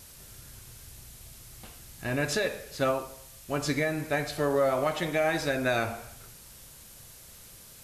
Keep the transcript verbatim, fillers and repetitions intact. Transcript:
And that's it. So once again, thanks for uh, watching, guys, and uh,